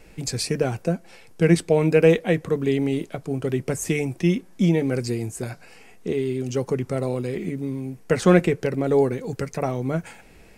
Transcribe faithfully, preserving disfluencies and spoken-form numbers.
si è data per rispondere ai problemi appunto dei pazienti in emergenza. È un gioco di parole, persone che per malore o per trauma